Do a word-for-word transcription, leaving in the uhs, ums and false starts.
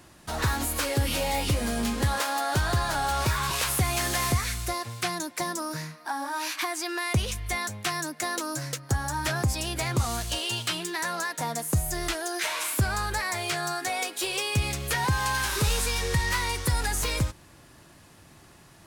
I'm still here, you know. 사요나라だったのかも、始まりだったのかも。どっちでもいい今はただすする。そうだよねきっと。